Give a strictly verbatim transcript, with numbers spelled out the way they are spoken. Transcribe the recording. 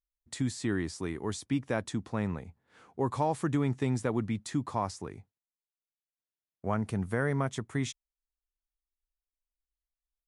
too seriously or speak that too plainly, or call for doing things that would be too costly. One can very much appreciate